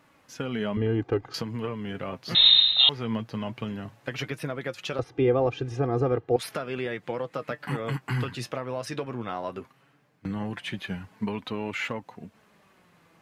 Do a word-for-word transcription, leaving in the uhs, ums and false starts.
Celý a milý, tak som veľmi rád. Naozaj ma to naplňa. Takže keď si napríklad včera spieval a všetci sa na záver postavili aj porota, tak to ti spravilo asi dobrú náladu. No určite. Bol to šok.